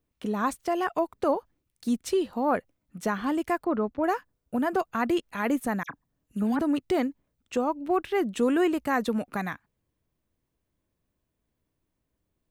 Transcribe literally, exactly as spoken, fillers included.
ᱠᱞᱟᱥ ᱪᱟᱞᱟᱜ ᱚᱠᱛᱚ ᱠᱤᱪᱷᱤ ᱦᱚᱲ ᱡᱟᱦᱟᱸ ᱞᱮᱠᱟ ᱠᱚ ᱨᱚᱯᱚᱲᱟ ᱚᱱᱟ ᱫᱚ ᱟᱹᱰᱤ ᱟᱹᱲᱤᱥᱟᱱᱟᱜ ᱾ ᱱᱚᱶᱟ ᱫᱚ ᱢᱤᱫᱴᱟᱝ ᱪᱚᱠᱵᱳᱨᱰ ᱨᱮ ᱡᱳᱞᱳᱭ ᱞᱮᱠᱟ ᱟᱸᱡᱚᱢᱚᱜ ᱠᱟᱱᱟ ᱾